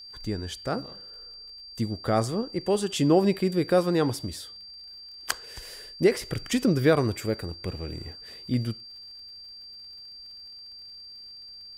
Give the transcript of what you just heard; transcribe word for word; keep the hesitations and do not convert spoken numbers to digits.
по тия неща, да. Ти го казва и после чиновника идва и казва няма смисъл. Нека си предпочитам да вярвам на човека на първа линия. И до